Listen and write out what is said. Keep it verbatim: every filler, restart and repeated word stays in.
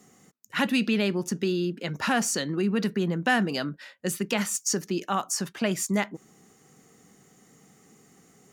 Had we been able to be in person, we would have been in Birmingham as the guests of the Arts of Place network.